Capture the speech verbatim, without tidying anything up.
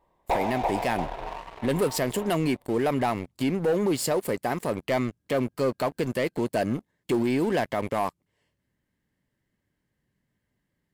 phẩy năm tỷ cành. Lĩnh vực sản xuất nông nghiệp của Lâm Đồng chiếm bốn mươi sáu phẩy tám phần trăm trong cơ cấu kinh tế của tỉnh, chủ yếu là trồng trọt.